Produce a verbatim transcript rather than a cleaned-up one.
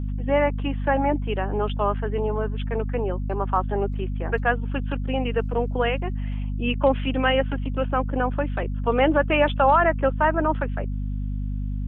dizer é que isso é mentira. Não estou a fazer nenhuma busca no canil. É uma falsa notícia. Por acaso fui surpreendida por um colega e confirmei essa situação que não foi feito. Pelo menos até esta hora que eu saiba não foi feito.